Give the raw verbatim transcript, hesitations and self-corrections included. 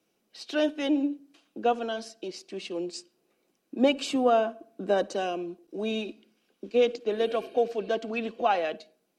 strengthen governance institutions, make sure that um, we get the letter of comfort that we required